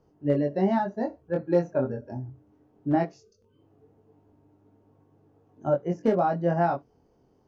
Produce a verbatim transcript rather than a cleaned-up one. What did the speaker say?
ले लेते हैं, यहाँ से रिप्लेस कर देते हैं, नेक्स्ट। और इसके बाद जो है आप